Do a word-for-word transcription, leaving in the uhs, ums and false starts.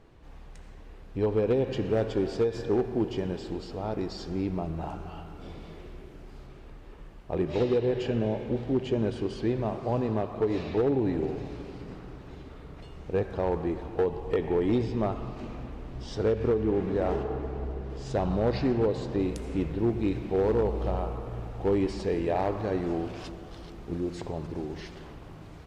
I ove reči, braćo i sestre, upućene su u stvari svima nama. Ali bolje rečeno, upućene su svima onima koji boluju, rekao bih, od egoizma, srebroljublja, samoživosti i drugih poroka koji se javljaju u ljudskom društvu.